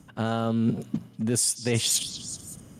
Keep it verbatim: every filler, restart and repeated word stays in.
Um, this they. Sh-